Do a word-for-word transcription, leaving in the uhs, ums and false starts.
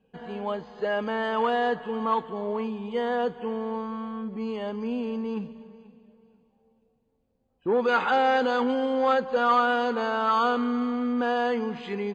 والسماوات مطويات بيمينه سبحانه وتعالى عما يشركون